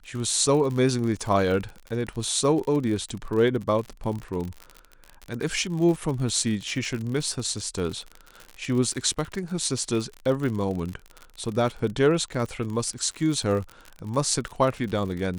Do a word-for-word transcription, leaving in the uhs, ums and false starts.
She was so amazingly tired, and it was so odious to parade about the pump room. And if she moved from her seat, she should miss her sisters. She was expecting her sisters every moment, so that her dearest Catherine must excuse her and must sit quietly down again.